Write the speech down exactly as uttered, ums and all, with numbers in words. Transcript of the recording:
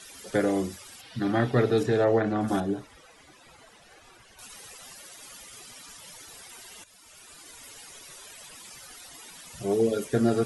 pero no me acuerdo si era buena o mala. Oh, es que no sé